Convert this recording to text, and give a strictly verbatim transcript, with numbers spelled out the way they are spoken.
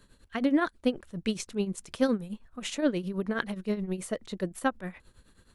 I do not think the beast means to kill me, or surely he would not have given me such a good supper.